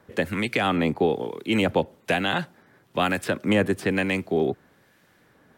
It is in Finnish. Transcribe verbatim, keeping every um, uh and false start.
että mikä on niin kuin in ja pop tänään, vaan että sä mietit sinne niin kuin